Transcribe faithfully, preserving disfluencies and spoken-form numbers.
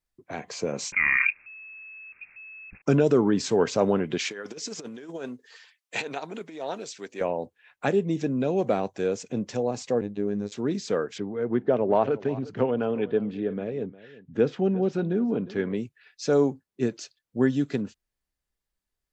access. Another resource I wanted to share. This is a new one, and I'm going to be honest with y'all. I didn't even know about this until I started doing this research. We've got a lot of things going on at M G M A, and this one was a new one to me. So it's where you can